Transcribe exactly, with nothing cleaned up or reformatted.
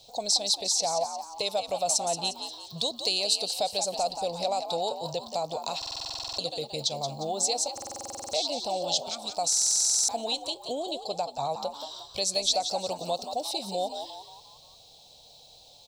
A comissão especial teve a aprovação ali do texto que foi apresentado pelo relator, o deputado Arthur, do P P de Alagoas, e essa pega então hoje para votação como item único da pauta. O presidente da Câmara, Hugo Mota, confirmou